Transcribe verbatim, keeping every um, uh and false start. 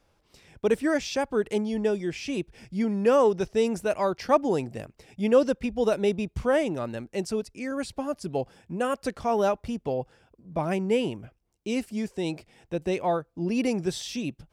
But if you're a shepherd and you know your sheep, you know the things that are troubling them. You know the people that may be preying on them. And so it's irresponsible not to call out people by name if you think that they are leading the sheep